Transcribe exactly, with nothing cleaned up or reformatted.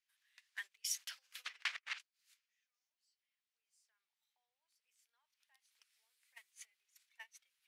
And this totally shoes with some holes. It's not plastic. One friend said it's plastic.